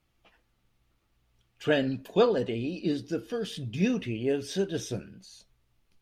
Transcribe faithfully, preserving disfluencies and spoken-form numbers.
Tranquillity is the first duty of citizens.